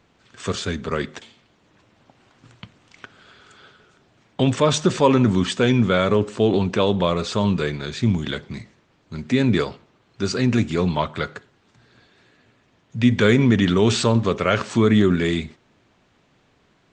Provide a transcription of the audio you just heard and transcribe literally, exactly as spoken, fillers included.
vir sy bruid. Om vas te val in 'n woestynwêreld vol ontelbare sandduine is nie moeilik nie. Inteendeel, dis eintlik heel maklik. Die duin met die los sand wat reg voor jou lê,